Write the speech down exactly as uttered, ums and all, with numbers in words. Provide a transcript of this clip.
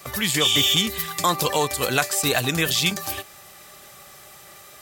Plusieurs défis, entre autres l'accès à l'énergie,